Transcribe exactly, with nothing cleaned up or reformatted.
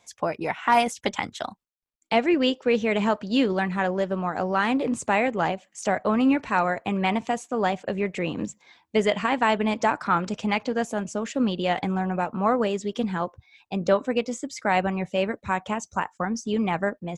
support your highest potential. Every week, we're here to help you learn how to live a more aligned, inspired life, start owning your power, and manifest the life of your dreams. Visit high vibe in it dot com to connect with us on social media and learn about more ways we can help. And don't forget to subscribe on your favorite podcast platform so you never miss